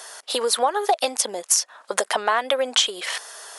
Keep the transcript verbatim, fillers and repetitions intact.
He was one of the intimates of the Commander-in-Chief.